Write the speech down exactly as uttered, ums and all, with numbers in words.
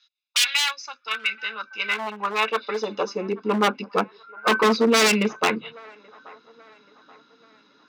Palaos actualmente no tiene ninguna representación diplomática o consular en España.